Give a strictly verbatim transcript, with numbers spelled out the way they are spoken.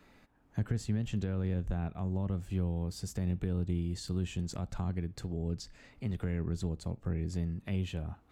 Uh, Chris, you mentioned earlier that a lot of your sustainability solutions are targeted towards integrated resorts operators in Asia.